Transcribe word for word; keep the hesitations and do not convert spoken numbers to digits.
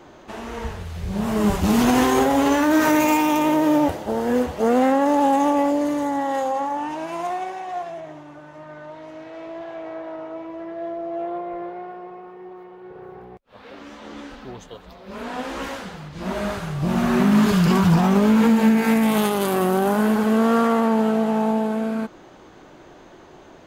kuusitoista.